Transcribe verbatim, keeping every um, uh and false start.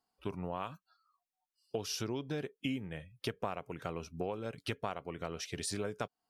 τουρνουά, ο Σρούντερ είναι και πάρα πολύ καλός bowler και πάρα πολύ καλός χειριστής. Δηλαδή τα